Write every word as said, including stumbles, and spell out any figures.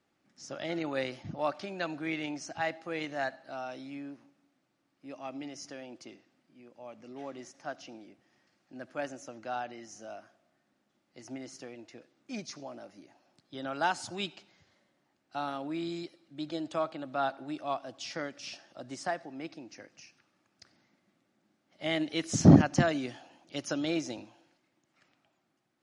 So anyway, well, kingdom greetings. I pray that uh, you you are ministering to you, or the Lord is touching you, and the presence of God is uh, is ministering to each one of you. You know, last week uh, we began talking about we are a church, a disciple-making church, and it's I tell you, it's amazing.